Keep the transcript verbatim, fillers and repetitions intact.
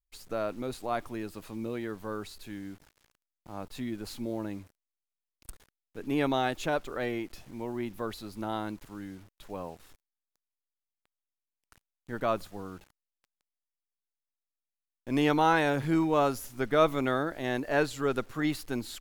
that most likely is a familiar verse to uh, to you this morning. But Nehemiah chapter eight, and we'll read verses nine through twelve. Hear God's word. And Nehemiah, who was the governor, and Ezra the priest and